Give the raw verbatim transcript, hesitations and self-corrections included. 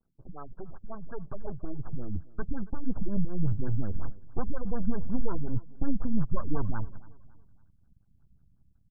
Now, it's not good by Disney, because Disney means business. What kind of business you live in, Disney's got your back.